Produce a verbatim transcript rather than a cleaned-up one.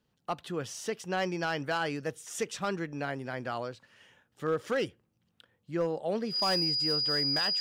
up to a six ninety-nine value. That's six hundred ninety-nine dollars for free. You'll only find these deals during Match